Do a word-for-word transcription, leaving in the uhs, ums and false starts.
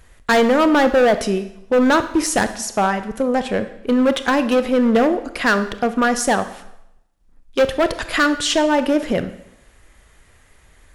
I know my Baretti will not be satisfied with a letter in which I give him no account of myself. Yet what account shall I give him?